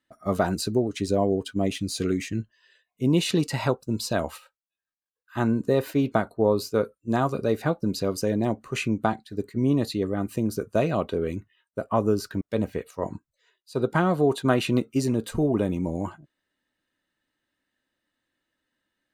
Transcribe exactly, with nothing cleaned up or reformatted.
of Ansible, which is our automation solution, initially to help themselves. And their feedback was that now that they've helped themselves, they are now pushing back to the community around things that they are doing that others can benefit from. So the power of automation isn't a tool anymore.